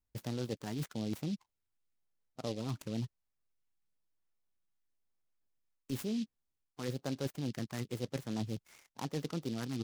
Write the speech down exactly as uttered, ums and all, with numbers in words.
Están los detalles, como dicen. Oh, wow, qué bueno. Y sí, por eso tanto es que me encanta ese personaje. Antes de continuar, me